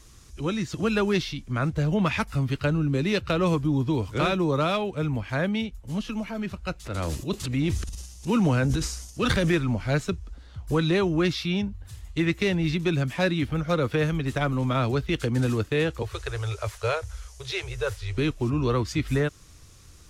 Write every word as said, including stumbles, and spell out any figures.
ولا واشي معناتها هما حقهم في قانون الماليه قالوها بوضوح، قالوا راو المحامي ومش المحامي فقط، راو والطبيب والمهندس والخبير المحاسب ولاو واشين اذا كان يجيب لهم حريف من حرفاهم اللي يتعاملوا معاه وثيقه من الوثائق او فكره من الافكار وتجيهم اداره الجبايه يقولوا له راهو سي فلان